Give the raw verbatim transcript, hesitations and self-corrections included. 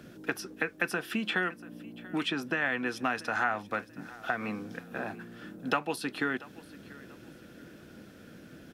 it's it's a feature which is there and is nice to have, but I mean, uh, double security.